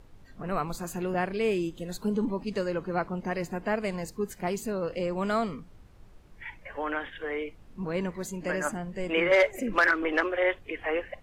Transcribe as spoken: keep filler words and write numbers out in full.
Bueno, vamos a saludarle y que nos cuente un poquito de lo que va a contar esta tarde en Escuts Kaixo, Egunon. Egunon, soy... Bueno, pues interesante. Bueno, mire, sí. bueno mi nombre es Isaías